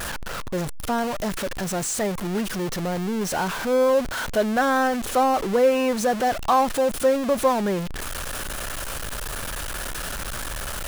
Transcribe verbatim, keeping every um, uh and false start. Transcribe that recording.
With a final effort as I sank weakly to my knees, I hurled the nine thought waves at that awful thing before me.